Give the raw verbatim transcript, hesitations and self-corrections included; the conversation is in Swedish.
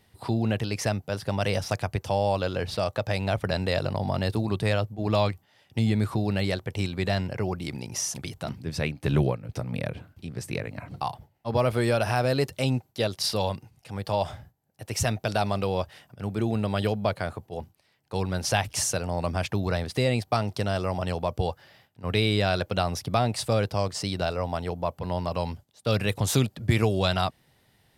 Optioner till exempel, ska man resa kapital eller söka pengar för den delen om man är ett onoterat bolag. Nyemissioner hjälper till vid den rådgivningsbiten. Det vill säga inte lån utan mer investeringar. Ja, och bara för att göra det här väldigt enkelt så kan man ju ta ett exempel där man då, men oberoende om man jobbar kanske på Goldman Sachs eller någon av de här stora investeringsbankerna, eller om man jobbar på Nordea eller på Danske Banks företagssida, eller om man jobbar på någon av de större konsultbyråerna.